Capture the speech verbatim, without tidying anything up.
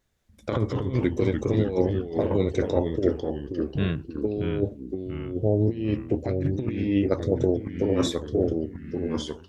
다른 방법도 있거든. 그런 거 알아보면 될 것 같고. 음. 또, 어, 우리 또 반풀이 같은 것도 물어볼 수 있고.